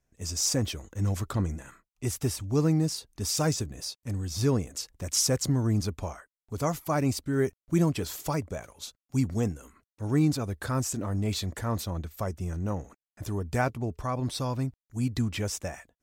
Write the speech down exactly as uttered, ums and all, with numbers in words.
is essential in overcoming them. It's this willingness, decisiveness, and resilience that sets Marines apart. With our fighting spirit, we don't just fight battles, we win them. Marines are the constant our nation counts on to fight the unknown. And through adaptable problem solving, we do just that.